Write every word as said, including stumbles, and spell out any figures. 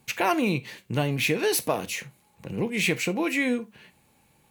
Nóżkami, daj mi się wyspać. Ten drugi się przebudził